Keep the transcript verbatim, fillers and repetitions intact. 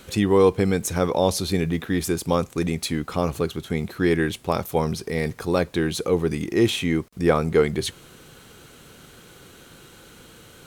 T-Royal payments have also seen a decrease this month, leading to conflicts between creators, platforms, and collectors over the issue. The ongoing disagreement